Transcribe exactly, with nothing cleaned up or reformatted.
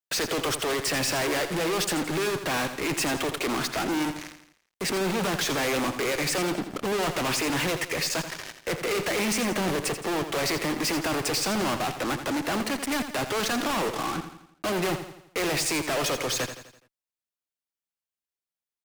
se tutustuu itseensä ja, ja jos hän löytää itseään tutkimasta, niin semmoinen hyväksyvä ilmapiiri, se on luotava siinä hetkessä. Että et, ei siihen tarvitse puuttua, ei siihen, siihen tarvitse sanoa välttämättä mitään, mutta että jättää toisen rauhaan. On jo ele siitä osoitus, että